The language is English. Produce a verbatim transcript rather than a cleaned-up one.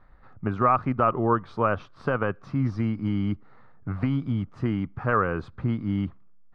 Mizrahi.org slash Tzevet, T Z E V E T, Perez, P E